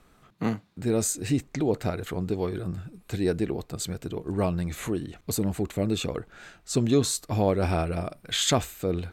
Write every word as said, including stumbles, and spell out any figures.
Mm. Deras hitlåt härifrån, det var ju den tredje låten som heter då Running Free och som de fortfarande kör, som just har det här shuffle